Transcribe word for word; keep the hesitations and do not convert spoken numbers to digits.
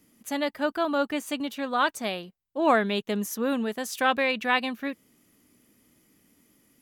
and a cocoa mocha signature latte, or make them swoon with a strawberry dragon fruit